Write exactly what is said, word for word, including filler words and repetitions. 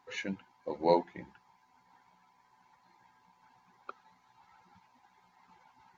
Ocean of Woking.